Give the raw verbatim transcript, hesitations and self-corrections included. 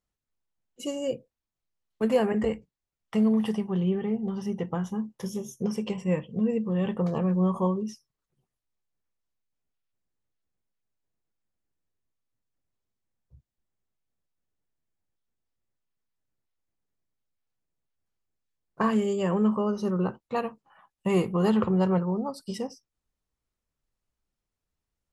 Sí, sí, sí. Últimamente tengo mucho tiempo libre, no sé si te pasa, entonces no sé qué hacer. No sé si podrías recomendarme algunos hobbies. Ah, ya, ya, ya, unos juegos de celular, claro. Eh, ¿podrías recomendarme algunos, quizás?